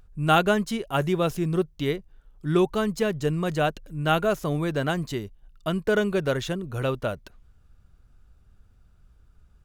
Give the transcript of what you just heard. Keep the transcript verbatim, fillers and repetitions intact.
नागांची आदिवासी नृत्ये लोकांच्या जन्मजात नागा संवेदनांचे अंतरंगदर्शन घडवतात.